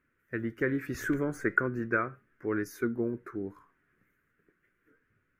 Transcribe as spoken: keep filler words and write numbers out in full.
Elle y qualifie souvent ses candidats pour les seconds tours.